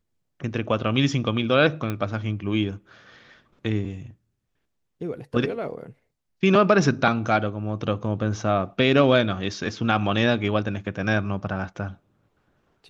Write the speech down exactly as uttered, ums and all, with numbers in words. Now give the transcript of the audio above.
entre cuatro mil y cinco mil dólares con el pasaje incluido. Eh, Igual está podría- piola, weón. Sí, no me parece tan caro como otros, como pensaba, pero bueno, es, es una moneda que igual tenés que tener, ¿no? Para gastar.